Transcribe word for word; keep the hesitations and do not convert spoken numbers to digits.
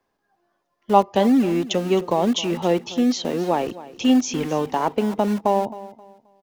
落緊雨仲要趕住去天水圍天慈路打乒乓波